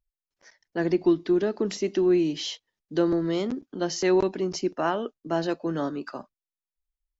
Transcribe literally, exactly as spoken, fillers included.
L'agricultura constituïx, de moment, la seua principal base econòmica.